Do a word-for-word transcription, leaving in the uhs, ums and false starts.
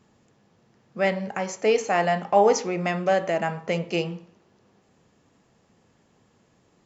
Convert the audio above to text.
When I stay silent, always remember that I'm thinking.